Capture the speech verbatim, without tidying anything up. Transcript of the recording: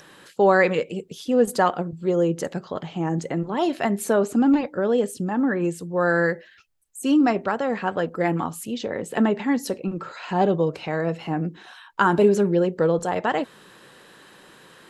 For, I mean, he was dealt a really difficult hand in life. And so some of my earliest memories were seeing my brother have like grand mal seizures, and my parents took incredible care of him. Um, but he was a really brittle diabetic.